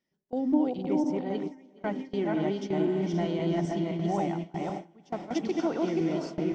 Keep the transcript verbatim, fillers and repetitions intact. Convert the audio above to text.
FOMO is select criteria change may and see which are vertical areas